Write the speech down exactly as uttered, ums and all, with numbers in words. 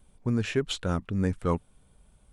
When the ship stopped and they felt